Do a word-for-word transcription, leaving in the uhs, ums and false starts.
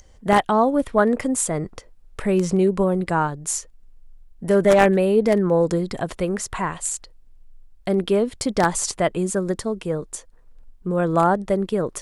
that all with one consent praise newborn gods, though they are made and molded of things past, and give to dust that is a little guilt more laud than guilt